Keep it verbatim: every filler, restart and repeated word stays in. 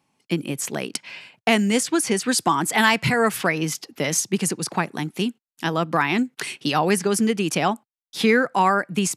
and it's late. And this was his response. And I paraphrased this because it was quite lengthy. I love Brian. He always goes into detail. Here are these